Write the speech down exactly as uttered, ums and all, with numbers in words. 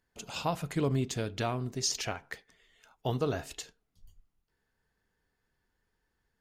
Half a kilometre down this track, on the left.